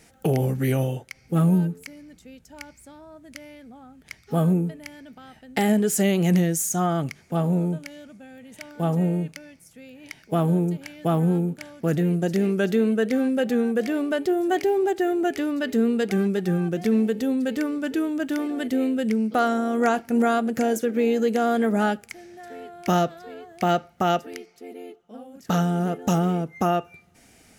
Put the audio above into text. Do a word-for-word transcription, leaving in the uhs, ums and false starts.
Oreo. Wahoo. Wahoo. And a singing his song. Wahoo. Wahoo. Wahoo. Wahoo. Wadoomba doomba doomba doomba doomba doomba doomba doomba doomba doomba doomba doomba doomba doomba doomba doomba doomba doomba doomba doomba. Rock and robbin' cause we're really gonna rock. Pop, pop, pop. Pop, pop, pop.